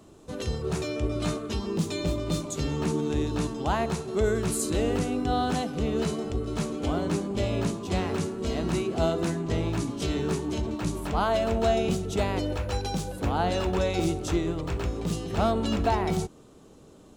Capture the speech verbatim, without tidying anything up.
Two little blackbirds sitting on a hill, one named Jack and the other named Jill. Fly away, Jack, fly away, Jill, come back.